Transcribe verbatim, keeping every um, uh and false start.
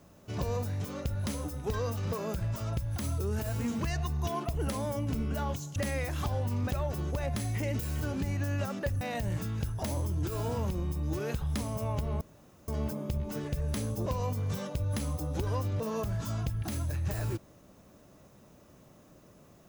Oh, whoa, whoa. Have you ever gone alone and lost your home your way in the middle of the day on your way home? Oh, whoa, whoa. Have you